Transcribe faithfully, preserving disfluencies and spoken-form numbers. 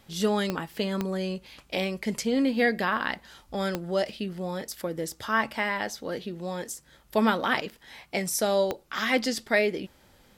join my family and continue to hear God on what he wants for this podcast, what he wants for my life. And so I just pray that